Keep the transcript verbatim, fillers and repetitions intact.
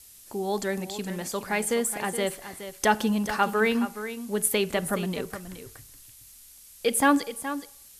school during the Cuban Missile Crisis, as if ducking and covering would save them from a nuke. It sounds it sounds